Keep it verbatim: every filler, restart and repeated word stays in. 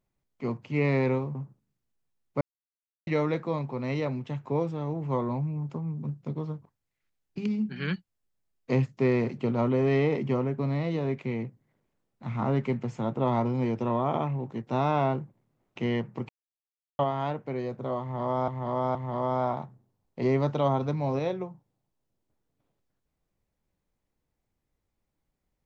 Yo quiero. Yo hablé con, con ella muchas cosas, uf, hablamos un montón, un montón de cosas. Y Ujú. este, yo le hablé de, yo hablé con ella de que, ajá, de que empezara a trabajar donde yo trabajo, qué tal, que porque trabajar, pero ella trabajaba, trabajaba, trabajaba- ella iba a trabajar de modelo